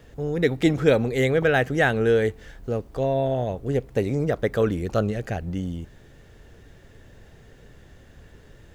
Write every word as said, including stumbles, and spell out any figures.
โอ้เดี๋ยวกูกินเผื่อมึงเองไม่เป็นไรทุกอย่างเลยแล้วก็แต่ยังอยากไปเกาหลีตอนนี้อากาศดี